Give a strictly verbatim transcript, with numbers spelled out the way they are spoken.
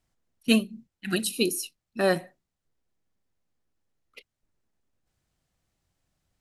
Sim, é muito difícil. É.